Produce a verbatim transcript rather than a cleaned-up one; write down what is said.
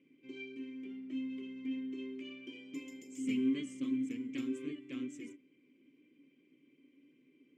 Sing the songs and dance the dances.